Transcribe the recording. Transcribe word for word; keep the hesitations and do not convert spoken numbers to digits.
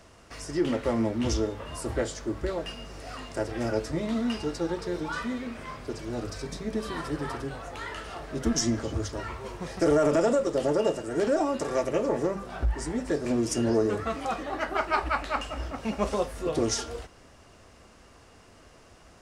Сидів, напевно, може, з пляшечкою пива. І тут жінка прийшла. Розумієте, як робиться мелодія? Тож,